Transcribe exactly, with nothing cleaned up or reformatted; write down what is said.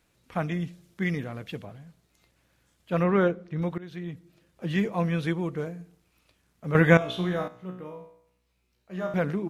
ဖန်တီးပေးနေတာလည်းဖြစ်ပါတယ်ကျွန်တော်တို့ရဲ့ဒီမိုကရေစီအရေးအောင်မြင်စေဖို့အတွက်အမေရိကန်အစိုးရလွှတ်တော်အရပ်ဖက်လူ